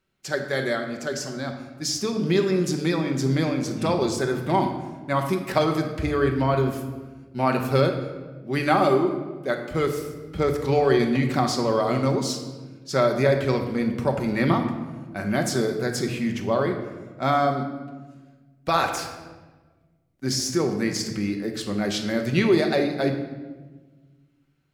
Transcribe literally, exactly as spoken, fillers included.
take that out and you take something out, there's still millions and millions and millions of dollars that have gone. Now, I think COVID period might have might have hurt. We know that Perth, Perth Glory and Newcastle are owners, so the A P L have been propping them up, and that's a that's a huge worry. Um, but there still needs to be explanation. Now, the new A, A,